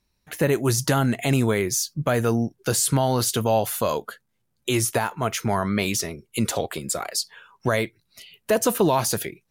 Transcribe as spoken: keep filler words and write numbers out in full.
that it was done anyways by the the smallest of all folk is that much more amazing in Tolkien's eyes, right? That's a philosophy.